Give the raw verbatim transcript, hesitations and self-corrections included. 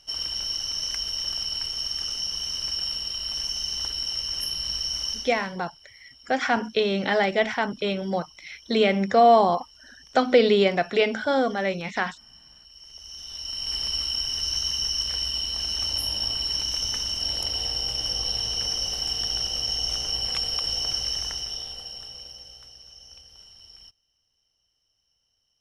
ทุกอย่างแบบก็ทำเองอะไรก็ทำเองหมดเรียนก็ต้องไปเรียนแบบเรียนเพิ่มอะไรอย่างเงี้ยค่ะ